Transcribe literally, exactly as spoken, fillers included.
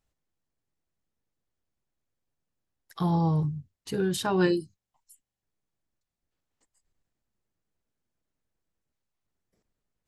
哦，就是稍微